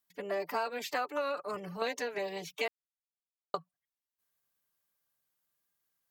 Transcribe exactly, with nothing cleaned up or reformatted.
Ich bin der Kabelstapler und heute wäre ich gerne